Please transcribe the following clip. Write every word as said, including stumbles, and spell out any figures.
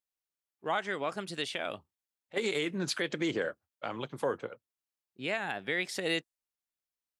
Roger, welcome to the show. Hey, Aiden, it's great to be here. I'm looking forward to it. Yeah, very excited